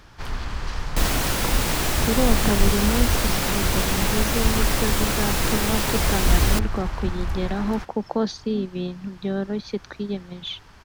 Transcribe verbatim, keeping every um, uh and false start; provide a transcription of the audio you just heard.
turota buri munsi kugira ngo nibyo bizatuma tutananirwa kuyigeraho kuko si ibintu byoroshye twiyemeje